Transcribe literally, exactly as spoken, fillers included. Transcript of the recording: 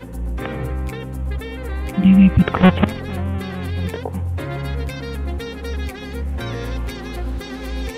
Давай подключим зарядку.